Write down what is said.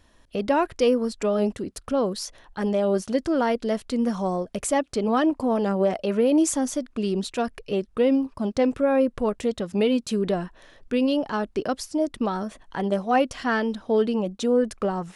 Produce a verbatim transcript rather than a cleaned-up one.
A dark day was drawing to its close, and there was little light left in the hall, except in one corner where a rainy sunset gleam struck a grim contemporary portrait of Mary Tudor, bringing out the obstinate mouth and the white hand holding a jeweled glove.